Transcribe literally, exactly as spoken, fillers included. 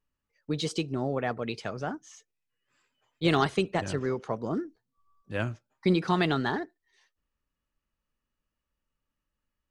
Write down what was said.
We just ignore what our body tells us. You know, I think that's yeah. a real problem. Yeah. Can you comment on that?